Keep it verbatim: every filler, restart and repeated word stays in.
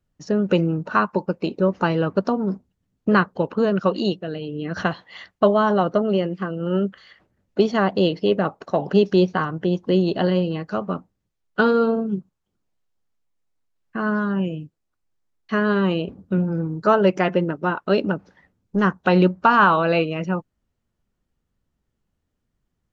ซึ่งเป็นภาพปกติทั่วไปเราก็ต้องหนักกว่าเพื่อนเขาอีกอะไรอย่างเงี้ยค่ะเพราะว่าเราต้องเรียนทั้งวิชาเอกที่แบบของพี่ปีสามปีสี่อะไรอย่างเงี้ยก็แบบเออใช่ใช่อืมก็เลยกลายเป็นแบบว่าเอ้ยแบบหนักไปหรือเปล่าอะไรอย่างเงี้ยชอบ